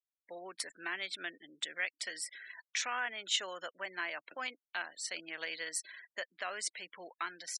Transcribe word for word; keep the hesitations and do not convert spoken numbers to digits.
boards of management and directors try and ensure that when they appoint uh, senior leaders, that those people understand